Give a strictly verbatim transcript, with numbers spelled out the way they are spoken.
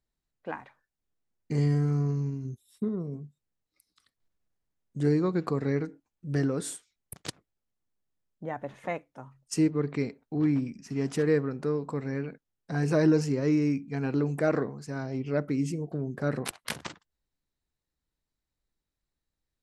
Claro. Em, hmm, Yo digo que correr veloz. Ya, perfecto. Sí, porque, uy, sería chévere de pronto correr a esa velocidad y ganarle un carro, o sea, ir rapidísimo como un carro.